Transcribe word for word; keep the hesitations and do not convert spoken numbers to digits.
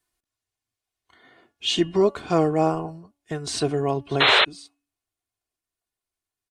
She broke her arm in several places.